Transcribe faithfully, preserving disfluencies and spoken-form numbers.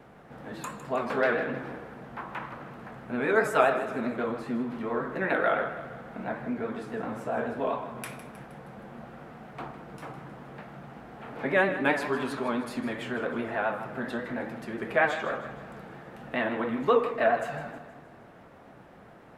It just plugs right in. And on the other side, it's going to go to your internet router. And that can go just in on the side as well. Again, next we're just going to make sure that we have the printer connected to the cache drawer. And when you look at